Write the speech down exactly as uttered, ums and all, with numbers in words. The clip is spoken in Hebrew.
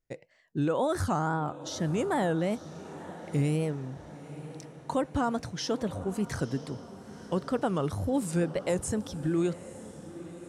לאורך השנים האלה, כל פעם התחושות הלכו והתחדדו. עוד כל פעם הלכו ובעצם קיבלו יותר.